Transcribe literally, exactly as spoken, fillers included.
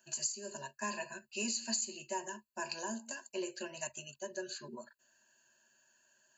compensació de la càrrega que és facilitada per l'alta electronegativitat del fluor.